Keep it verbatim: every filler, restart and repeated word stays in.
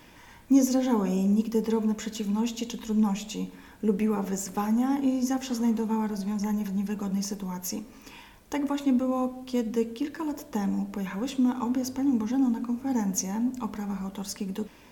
Nie zrażały jej nigdy drobne przeciwności czy trudności. Lubiła wyzwania i zawsze znajdowała rozwiązanie w niewygodnej sytuacji. Tak właśnie było, kiedy kilka lat temu pojechałyśmy obie z panią Bożeną na konferencję o prawach autorskich do